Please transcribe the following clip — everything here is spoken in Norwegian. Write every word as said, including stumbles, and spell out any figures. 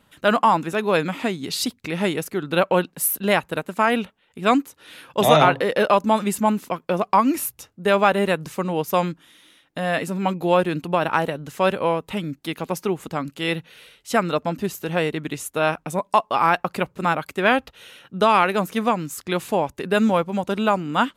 Det er noe annet hvis jeg går inn med høye, skikkelig høye skuldre og leter etter feil, ikke sant? Og så ja, ja. er det at man, hvis man, altså angst, det å være redd for noe som eh, liksom, man går rundt og bare er redd for, og tenker katastrofetanker, kjenner at man puster høyere i brystet, altså er, at kroppen er aktivert, da er det ganske vanskelig å få til, den må jo på en måte lande,